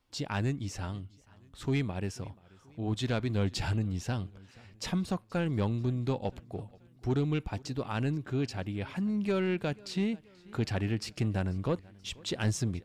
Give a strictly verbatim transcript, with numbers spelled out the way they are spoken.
않은 이상, 소위 말해서 오지랖이 넓지 않은 이상 참석할 명분도 없고 부름을 받지도 않은 그 자리에 한결같이 그 자리를 지킨다는 것 쉽지 않습니다.